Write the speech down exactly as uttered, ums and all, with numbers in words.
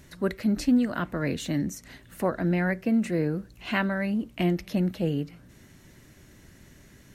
would continue operations for American Drew, Hammery, and Kincaid.